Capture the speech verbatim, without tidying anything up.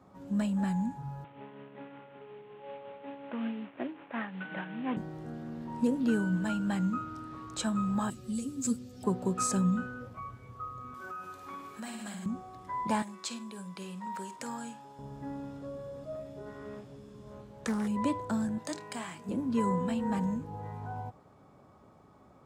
may mắn. Tôi sẵn sàng đón nhận những điều may mắn trong mọi lĩnh vực của cuộc sống. May mắn đang trên đường đến với tôi. Tôi biết ơn tất cả những điều may mắn